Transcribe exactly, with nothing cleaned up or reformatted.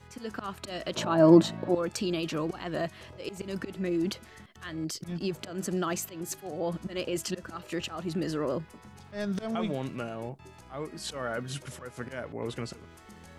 to look after a child or a teenager or whatever that is in a good mood and mm. you've done some nice things for than it is to look after a child who's miserable. And then we... I want now. I, sorry, I just before I forget what I was going to say.